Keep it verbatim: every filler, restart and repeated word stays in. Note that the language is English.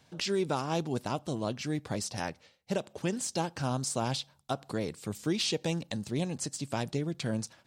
Luxury vibe without the luxury price tag. Hit up quince.com slash upgrade for free shipping and three sixty-five day returns